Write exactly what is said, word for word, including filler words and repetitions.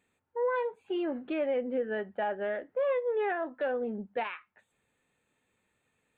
Once you get into the desert, there's no going back.